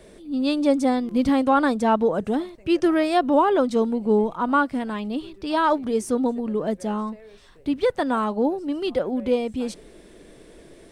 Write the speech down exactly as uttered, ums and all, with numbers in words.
ငြိမ်းချမ်းချမ်းနေထိုင်သွားနိုင်ကြဖို့အတွက်ပြည်သူတွေရဲ့ဘဝလုံခြုံမှုကိုအာမခံနိုင်တဲ့တရားဥပဒေစိုးမိုးမှုလိုအပ်ကြောင်းဒီပြဿနာကိုမိမိတဦးတည်းအဖြစ်